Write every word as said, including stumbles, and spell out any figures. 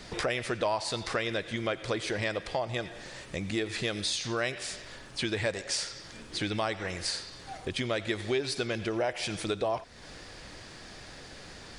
Praying for Dawson, praying that you might place your hand upon him and give him strength through the headaches, through the migraines, that you might give wisdom and direction for the doctor.